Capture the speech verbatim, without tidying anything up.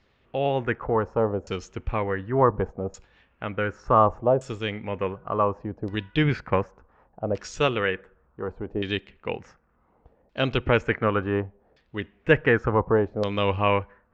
all the core services to power your business, and their SaaS licensing model allows you to reduce cost and accelerate your strategic goals. Enterprise technology with decades of operational know-how